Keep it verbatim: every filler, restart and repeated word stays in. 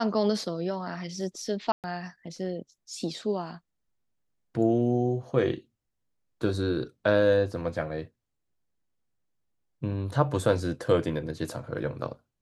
办公的时候用啊，还是吃饭啊，还是洗漱啊？不会，就是呃，怎么讲嘞？嗯，它不算是特定的那些场合用到的。